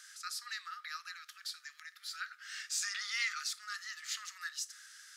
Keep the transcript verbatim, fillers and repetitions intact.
Ça sent les mains, regardez le truc se dérouler tout seul. C'est lié à ce qu'on a dit du champ journaliste.